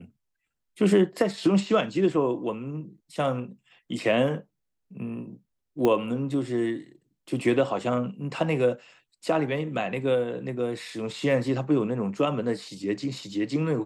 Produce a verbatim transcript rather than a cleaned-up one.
就是在使用洗碗机的时候，我们像以前，嗯，我们就是就觉得好像嗯他那个家里边买那个那个使用洗碗机，它不有那种专门的洗洁精、洗洁精那个